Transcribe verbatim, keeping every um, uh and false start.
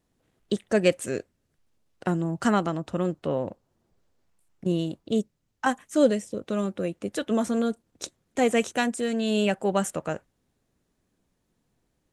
いっかげつ、あの、カナダのトロントに行っあ、そうです、トロント行って、ちょっとまあそのき滞在期間中に夜行バスとか